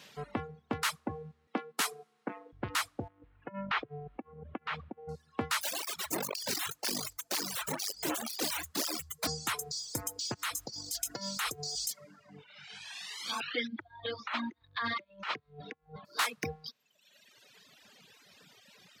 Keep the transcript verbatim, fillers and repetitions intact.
Popping bottles on the ice, like a